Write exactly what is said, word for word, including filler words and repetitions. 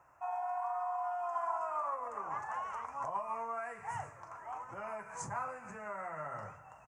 All right, the challenger.